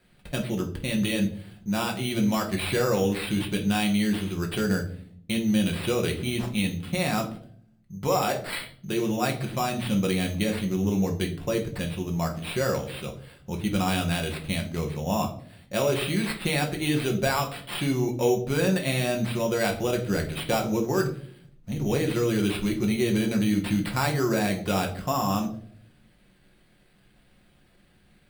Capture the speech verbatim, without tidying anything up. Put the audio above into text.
penciled or pinned in. Not even Marcus Sherrills, who spent nine years as a returner in Minnesota. He's in camp, but they would like to find somebody, I'm guessing, with a little more big play potential than Marcus Sherrills. So we'll keep an eye on that as camp goes along. L S U's camp is about to open, and well, their athletic director, Scott Woodward, made waves earlier this week when he gave an interview to Tiger Rag dot com.